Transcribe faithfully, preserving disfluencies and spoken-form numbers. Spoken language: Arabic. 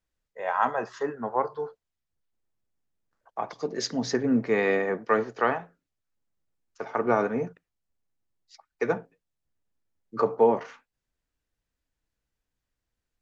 آه، عمل فيلم برضو أعتقد اسمه سيفنج برايفت رايان في الحرب العالمية، صح كده؟ جبار.